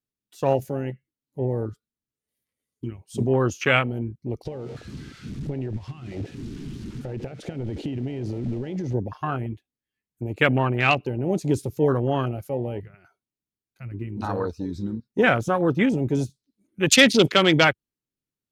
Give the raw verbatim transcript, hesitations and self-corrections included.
Saul Frank or, you know, Sabores, Chapman, Leclerc when you're behind, right? That's kind of the key to me is the, the Rangers were behind and they kept Monty out there. And then once it gets to four to one, I felt like uh, kind of game was not over. Worth using him. Yeah, it's not worth using him because the chances of coming back